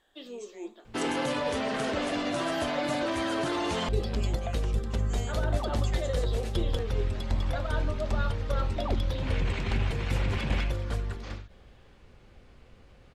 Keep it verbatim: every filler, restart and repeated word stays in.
Жужута. Abantu bamukereje ukije. Abantu baba